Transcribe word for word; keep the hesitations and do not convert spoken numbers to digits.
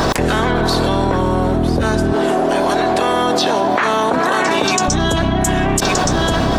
I'm so obsessed. I wanna touch your